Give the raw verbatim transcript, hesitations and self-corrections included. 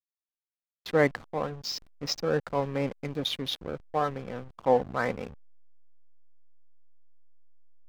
Dreghorn's historical main industries were farming and coal mining.